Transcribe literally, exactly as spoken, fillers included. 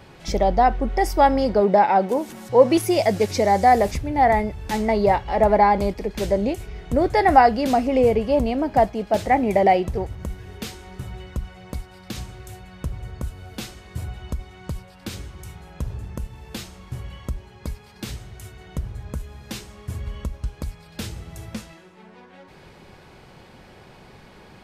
ಅಧ್ಯಕ್ಷರಾದ ಪುಟ್ಟಸ್ವಾಮಿ ಗೌಡ ಹಾಗೂ ಒಬಿಸಿ ಅಧ್ಯಕ್ಷರಾದ ಲಕ್ಷ್ಮೀನಾರಾಯಣ ಅಣ್ಣಯ್ಯ ರವರ ನೇತೃತ್ವದಲ್ಲಿ ನೂತನವಾಗಿ ಮಹಿಳೆಯರಿಗೆ ನೇಮಕಾತಿ ಪತ್ರ ನೀಡಲಾಯಿತು.